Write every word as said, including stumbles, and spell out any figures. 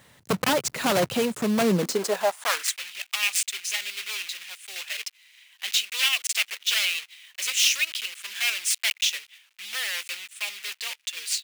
The bright colour came for a moment into her face when he asked to examine the wound in her forehead, and she glanced up at Jane as if shrinking from her inspection more than from the doctor's.